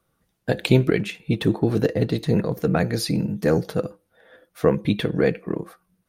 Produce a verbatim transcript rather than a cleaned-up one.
At Cambridge, he took over the editing of the magazine "Delta" from Peter Redgrove.